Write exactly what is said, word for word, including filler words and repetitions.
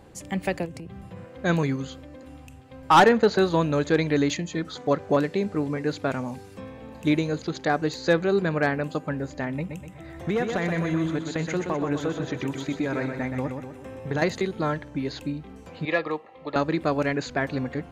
and faculty. M O Us. Our emphasis on nurturing relationships for quality improvement is paramount, leading us to establish several memorandums of understanding. We have signed M O Us with Central Power Research Institute C P R I Bangalore, Bhilai Steel Plant B S P, Hira Group, Godavari Power and Ispat Limited,